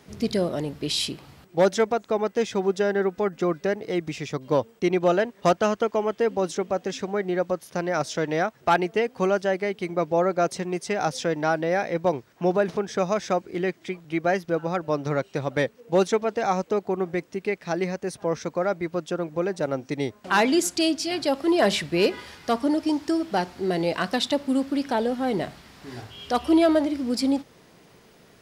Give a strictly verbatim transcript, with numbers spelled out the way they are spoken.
ক্ষতিটাও অনেক বেশি। বজ্রপাত কমাতে সবুজায়নের উপর জোর দেন এই বিশেষজ্ঞ। তিনি বলেন, হতাহত কমাতে বজ্রপাতের সময় নিরাপদ স্থানে আশ্রয় নেয়া, পানিতে, খোলা জায়গায় কিংবা বড় গাছের নিচে আশ্রয় না নেয়া এবং মোবাইল ফোন সহ সব ইলেকট্রিক ডিভাইস ব্যবহার বন্ধ রাখতে হবে। বজ্রপাতে আহত কোনো ব্যক্তিকে খালি হাতে স্পর্শ করা বিপজ্জনক বলে জানান তিনি। আর্লি স্টেজে যখনই আসবে তখনও কিন্তু মানে আকাশটা পুরোপুরি কালো হয় না, তখনই আমাদেরকে বুঝে নিতে